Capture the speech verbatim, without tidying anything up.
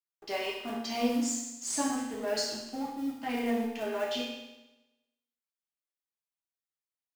day contains some of the most important paleontologic